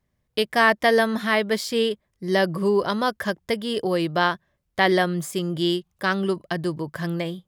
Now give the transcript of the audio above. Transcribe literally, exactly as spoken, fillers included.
ꯑꯦꯀꯥ ꯇꯂꯝ ꯍꯥꯏꯕꯁꯤ ꯂꯘꯨ ꯑꯃꯈꯛꯇꯒꯤ ꯑꯣꯏꯕ ꯇꯥꯂꯝꯁꯤꯡꯒꯤ ꯀꯥꯡꯂꯨꯞ ꯑꯗꯨꯕꯨ ꯈꯪꯅꯩ꯫